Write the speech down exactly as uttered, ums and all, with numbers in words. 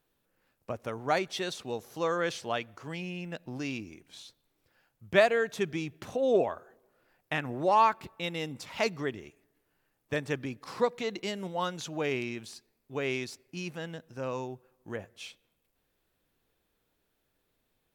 but the righteous will flourish like green leaves. Better to be poor and walk in integrity than to be crooked in one's ways, ways even though rich.